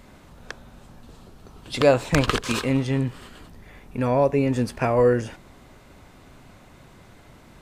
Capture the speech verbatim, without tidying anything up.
But you gotta think with the engine, you know, all the engine's powers